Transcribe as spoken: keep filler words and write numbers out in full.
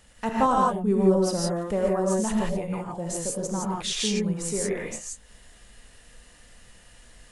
At bottom, we will observe there was nothing in all this that was not extremely serious.